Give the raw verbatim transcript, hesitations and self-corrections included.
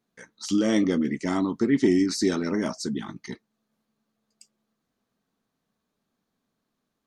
slang americano per riferirsi alle ragazze bianche.